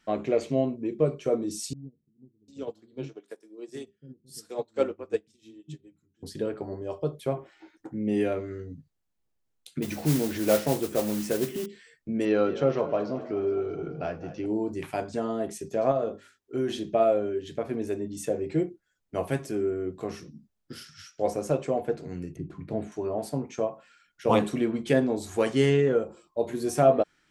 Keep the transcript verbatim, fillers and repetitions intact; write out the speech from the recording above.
un classement de mes potes, tu vois, mais si, si entre guillemets, je vais le catégoriser, ce serait en tout cas le pote avec qui j'ai considéré comme mon meilleur pote, tu vois. Mais, euh, mais du coup, donc, j'ai eu la chance de faire mon lycée avec lui. Mais euh, tu vois, genre par exemple, euh, bah, des Théo, des Fabien, et cetera. Euh, eux, j'ai pas, euh, j'ai pas fait mes années lycée avec eux. Mais en fait, euh, quand je, je, je pense à ça, tu vois, en fait, on était tout le temps fourrés ensemble, tu vois. Genre ouais. tous les week-ends, on se voyait. Euh, en plus de ça, bah,